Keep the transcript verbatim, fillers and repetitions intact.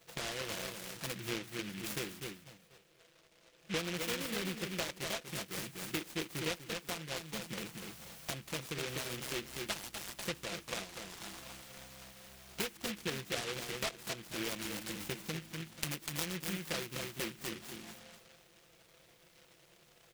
and exhausting in the sea. When the machine is ready to start production again, it switches off the standard technique and properly aligns its to flight path. This concludes our introduction to the Omnium system and its energy saving features.